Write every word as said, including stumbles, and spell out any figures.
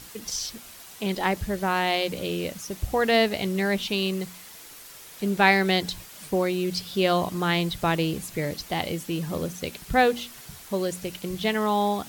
and I provide a supportive and nourishing environment for you to heal mind, body, spirit. That is the holistic approach. Holistic in general